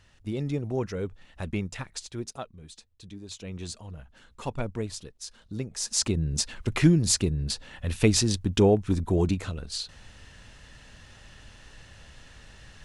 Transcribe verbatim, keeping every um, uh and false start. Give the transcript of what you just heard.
The Indian wardrobe had been taxed to its utmost to do the stranger's honour. Copper bracelets, lynx skins, raccoon skins, and faces bedaubed with gaudy colours.